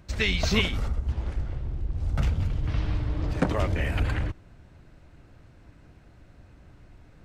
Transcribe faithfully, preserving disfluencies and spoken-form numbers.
Easy. Dentro a terra.